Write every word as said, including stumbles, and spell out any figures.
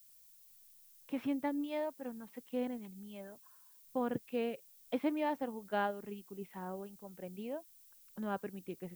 que sientan miedo, pero no se queden en el miedo, porque ese miedo a ser juzgado, ridiculizado o incomprendido no va a permitir que se